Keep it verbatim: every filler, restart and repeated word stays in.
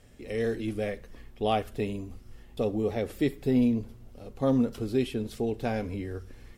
air evac life team. So we'll have fifteen uh, permanent positions full-time here,